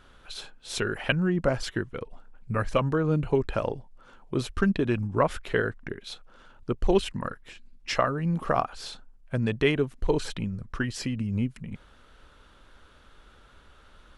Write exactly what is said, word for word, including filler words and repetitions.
Sir Henry Baskerville, Northumberland Hotel, was printed in rough characters, the postmark Charing Cross, and the date of posting the preceding evening.